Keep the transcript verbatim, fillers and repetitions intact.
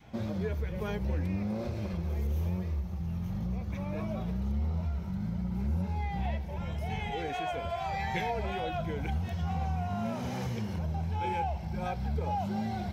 Mira, fue el Paul. Ouais, c'est ça. Oh, les gueules. Ah putain.